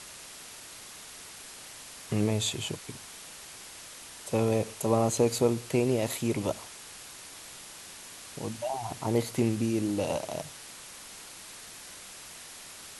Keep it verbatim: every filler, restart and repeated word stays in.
ماشي شكرا. تمام، طب انا هسألك سؤال تاني اخير بقى، وده هنختم بيه ال-